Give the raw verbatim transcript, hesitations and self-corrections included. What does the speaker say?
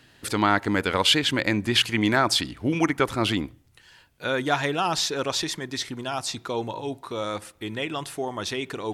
te maken met racisme en discriminatie. Hoe moet ik dat gaan zien? Uh, ja, helaas, racisme en discriminatie komen ook uh, in Nederland voor, maar zeker ook